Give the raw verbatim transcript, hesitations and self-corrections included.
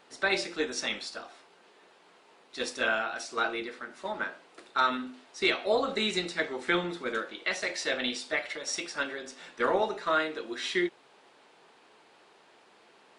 It's basically the same stuff, just a, a slightly different format. Um, so yeah, all of these integral films, whether it be S X seventy, Spectra, six hundreds, they're all the kind that will shoot